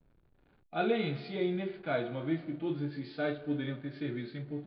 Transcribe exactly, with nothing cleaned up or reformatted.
A lei em si é ineficaz, uma vez que todos esses sites poderiam ter serviços em português.